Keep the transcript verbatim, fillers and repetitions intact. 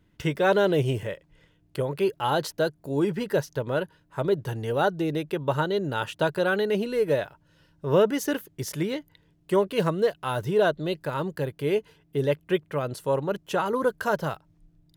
ठिकाना नहीं है, क्योंकि आज तक कोई भी कस्टमर हमें धन्यवाद देने के बहाने नाश्ता कराने नहीं ले गया, वह भी सिर्फ इसलिए क्योंकि हमने आधी रात में काम करके इलेक्ट्रिक ट्रांसफ़ॉर्मर चालू रखा था।